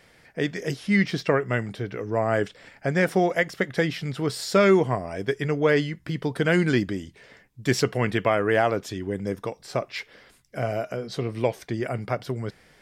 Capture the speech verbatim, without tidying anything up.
A, a huge historic moment had arrived, and therefore expectations were so high that in a way you, people can only be disappointed by reality when they've got such uh, a sort of lofty and perhaps almost